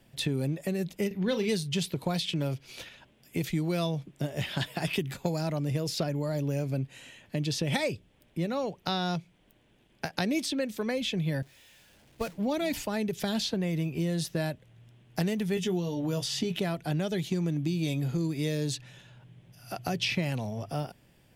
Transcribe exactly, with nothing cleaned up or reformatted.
too. And and it, it really is just the question of, if you will, uh, I could go out on the hillside where I live and, and just say, hey, you know, uh, I, I need some information here. But what I find fascinating is that an individual will seek out another human being who is a, a channel, uh,